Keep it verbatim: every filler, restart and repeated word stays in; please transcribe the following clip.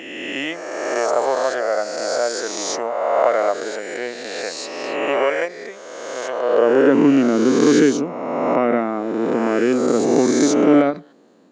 y de esta forma se garantiza el servicio para la presente licencia. Igualmente, acabamos de culminar el proceso para tomar el transporte escolar